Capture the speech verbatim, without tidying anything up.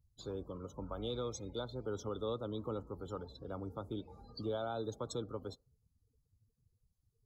con los compañeros en clase, pero sobre todo también con los profesores. Era muy fácil llegar al despacho del profesor